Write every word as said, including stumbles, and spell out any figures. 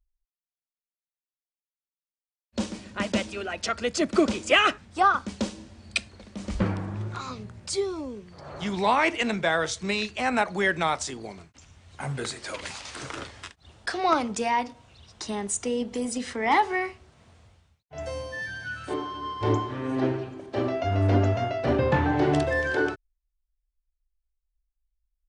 I bet you like chocolate chip cookies, yeah? Yeah. I'm doomed. You lied and embarrassed me and that weird Nazi woman. I'm busy, Toby. Come on, Dad. You can't stay busy forever.